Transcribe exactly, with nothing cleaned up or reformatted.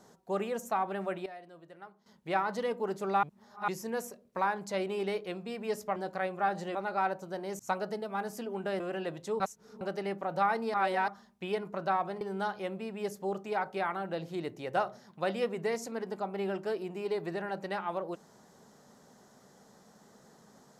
Courier സ്ഥാപനം വഴിയായിരുന്നു വിതരണം. വ്യാജനെക്കുറിച്ചുള്ള ബിസിനസ് പ്ലാൻ ചൈനയിലെ എം ബി ബി എസ് പഠന ക്രൈംബ്രാഞ്ചിന് നടന്ന കാലത്ത് തന്നെ സംഘത്തിന്റെ മനസ്സിൽ ഉണ്ട് വിവരം ലഭിച്ചു. സംഘത്തിലെ പ്രധാനിയായ പി എൻ പ്രതാപനിൽ നിന്ന് എം ബി ബി എസ് പൂർത്തിയാക്കിയാണ് ഡൽഹിയിലെത്തിയത്. വലിയ വിദേശ മരുന്ന് കമ്പനികൾക്ക് ഇന്ത്യയിലെ വിതരണത്തിന് അവർ